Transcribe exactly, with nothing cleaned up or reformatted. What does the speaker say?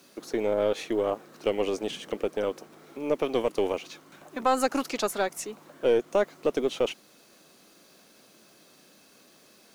Destrukcyjna siła, która może zniszczyć kompletnie auto. Na pewno warto uważać. Chyba za krótki czas reakcji. E, tak, dlatego trzeba